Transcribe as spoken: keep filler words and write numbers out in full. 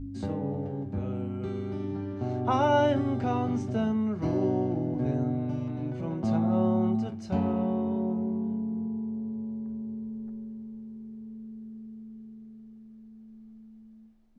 I'm constant roving from town to town.